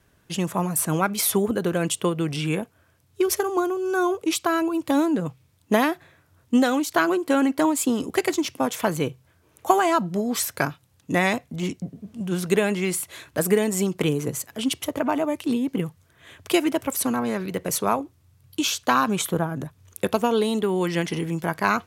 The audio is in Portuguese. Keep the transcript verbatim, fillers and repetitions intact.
de informação absurda durante todo o dia e o ser humano não está aguentando, né? Não está aguentando. Então, assim, o que, é que a gente pode fazer? Qual é a busca, né, de, dos grandes, das grandes empresas? A gente precisa trabalhar o equilíbrio. Porque a vida profissional e a vida pessoal está misturada. Eu estava lendo hoje, antes de vir para cá,